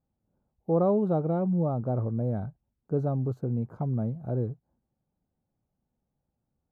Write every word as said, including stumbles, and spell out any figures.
अराव जाग्रा मुवा गारहरनाया गोजाम बोसोरनि खामनाय आरो